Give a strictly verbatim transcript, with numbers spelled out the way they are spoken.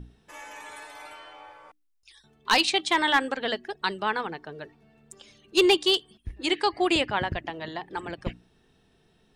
Eicher channel அன்பர்களுக்கு அன்பான வணக்கங்கள். இன்னைக்கு இருக்கக்கூடிய காலகட்டங்கள்ல நம்மளுக்கு